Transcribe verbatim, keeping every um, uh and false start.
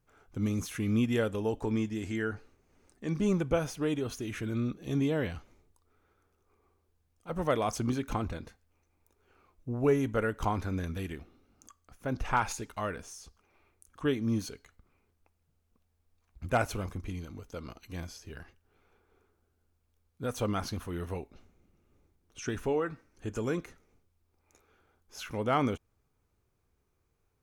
the mainstream media, the local media here, in being the best radio station in, in the area. I provide lots of music content. Way better content than they do. Fantastic artists. Great music. That's what I'm competing them with them against here. That's why I'm asking for your vote. Straightforward. Hit the link. Scroll down there.